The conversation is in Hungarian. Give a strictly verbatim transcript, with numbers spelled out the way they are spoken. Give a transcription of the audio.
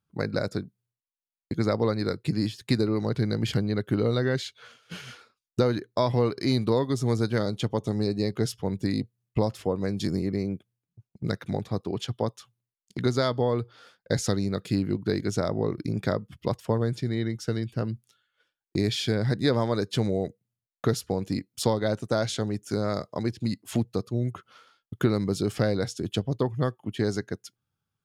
majd lehet, hogy igazából annyira kiderül majd, hogy nem is annyira különleges. De hogy ahol én dolgozom, az egy olyan csapat, ami egy ilyen központi platform engineeringnek mondható csapat. Igazából es er i-nak hívjuk, de igazából inkább platform engineering szerintem. És hát nyilván van egy csomó központi szolgáltatás, amit, amit mi futtatunk a különböző fejlesztő csapatoknak, úgyhogy ezeket